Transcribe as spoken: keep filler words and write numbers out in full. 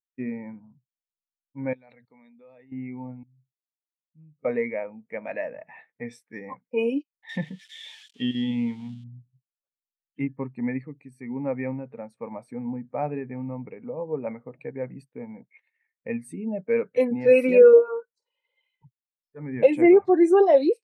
que me la recomendó ahí un un colega, un camarada, este, Okey. y, mm, y porque me dijo que según había una transformación muy padre de un hombre lobo, la mejor que había visto en el el cine, pero, pues, ¿En ni es serio? cierto. Está medio ¿En serio chafa. por eso la vi?